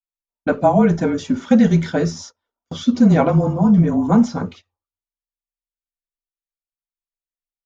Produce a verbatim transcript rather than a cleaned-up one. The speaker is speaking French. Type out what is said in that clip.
La parole est à Monsieur Frédéric Reiss, pour soutenir l'amendement numéro vingt-cinq.